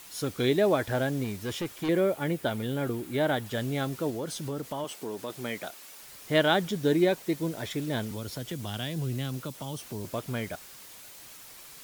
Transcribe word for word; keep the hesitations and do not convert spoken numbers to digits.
सकयल्या वाठारांनी जशे केरळ आनी तमिळनाडू ह्या राज्यांनी आमकां वर्सभर पावस पळोवपाक मेळटा. हें राज्य दर्याक तेंकून आशिल्ल्यान वर्साचे बाराय म्हयने आमकां पावस पळोवपाक मेळटा.